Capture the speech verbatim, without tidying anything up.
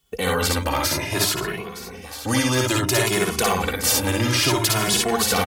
Eras in boxing history. Relive their decade of dominance in the new Showtime Sports documentary.